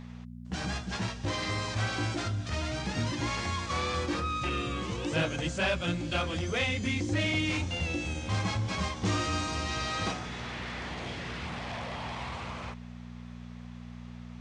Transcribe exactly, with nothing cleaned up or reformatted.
seventy-seven W A B C.